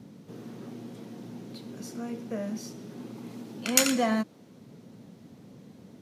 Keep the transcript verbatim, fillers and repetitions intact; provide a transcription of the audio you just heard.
just like this, and then